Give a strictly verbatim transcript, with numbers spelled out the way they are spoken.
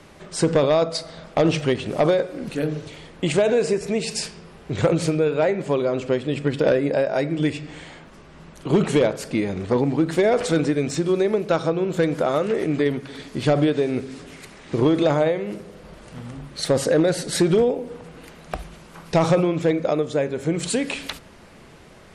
separat ansprechen. Aber okay. Ich werde es jetzt nicht ganz in der Reihenfolge ansprechen. Ich möchte eigentlich rückwärts gehen. Warum rückwärts? Wenn Sie den Siddur nehmen, Tachanun fängt an, indem ich habe hier den Rödelheim Sfas Emes Siddur. Tachanun fängt an auf Seite fünfzig.